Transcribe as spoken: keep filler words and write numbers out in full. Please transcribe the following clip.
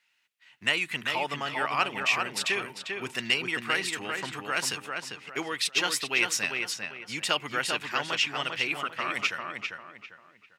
Now you can now call you them can on call your auto on insurance, your auto insurance too, too with the Name with Your the Price tool your from Progressive. From Progressive. It works just, it works the, way just the way it sounds. You tell Progressive, you tell Progressive how much you want to pay for car insurance.